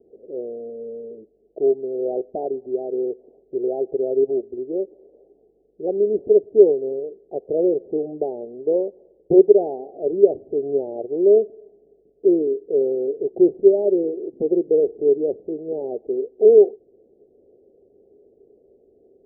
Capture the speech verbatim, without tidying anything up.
eh, come al pari di aree, delle altre aree pubbliche, l'amministrazione attraverso un bando potrà riassegnarle e, eh, e queste aree potrebbero essere riassegnate o